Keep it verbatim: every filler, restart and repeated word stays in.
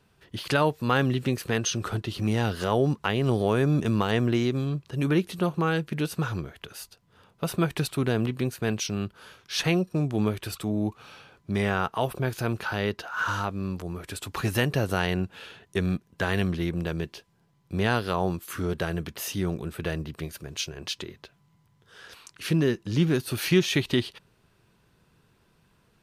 Ich glaube, meinem Lieblingsmenschen könnte ich mehr Raum einräumen in meinem Leben. Dann überleg dir doch mal, wie du es machen möchtest. Was möchtest du deinem Lieblingsmenschen schenken? Wo möchtest du mehr Aufmerksamkeit haben? Wo möchtest du präsenter sein in deinem Leben, damit mehr Raum für deine Beziehung und für deinen Lieblingsmenschen entsteht? Ich finde, Liebe ist so vielschichtig.